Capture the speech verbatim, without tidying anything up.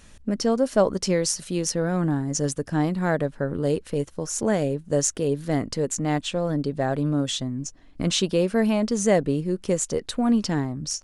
Matilda felt the tears suffuse her own eyes as the kind heart of her late faithful slave thus gave vent to its natural and devout emotions, and she gave her hand to Zebby, who kissed it twenty times.